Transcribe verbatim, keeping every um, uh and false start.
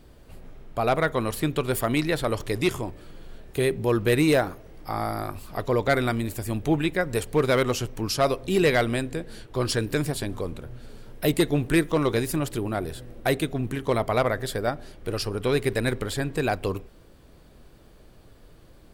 palabra con los cientos de familias a los que dijo que volvería a, a colocar en la administración pública después de haberlos expulsado ilegalmente con sentencias en contra. Hay que cumplir con lo que dicen los tribunales, hay que cumplir con la palabra que se da, pero sobre todo hay que tener presente la tortura.